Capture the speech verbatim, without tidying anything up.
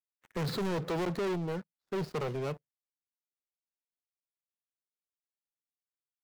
El sueño de todo el gamer se hizo realidad.